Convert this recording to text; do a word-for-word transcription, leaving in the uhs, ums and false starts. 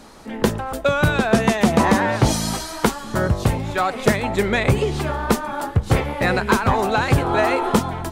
Oh, yeah. Short changing me, and I don't like it, baby.